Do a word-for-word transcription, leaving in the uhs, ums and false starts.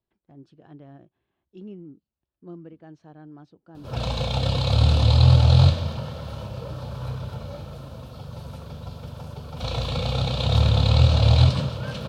Dan jika Anda ingin memberikan saran masukan